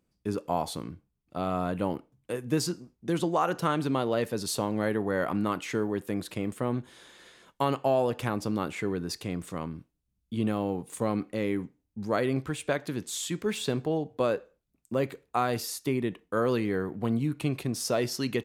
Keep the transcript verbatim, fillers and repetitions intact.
is awesome. Uh, I don't, this is, there's a lot of times in my life as a songwriter where I'm not sure where things came from. On all accounts, I'm not sure where this came from. You know, from a writing perspective, it's super simple, but like I stated earlier, when you can concisely get